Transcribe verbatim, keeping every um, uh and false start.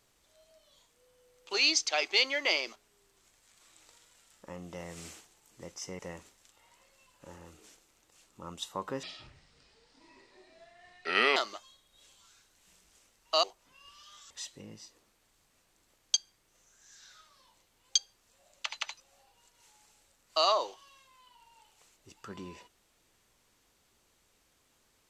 Please type in your name. And um, let's say the um, mom's focus. M. O. Space. O. It's pretty.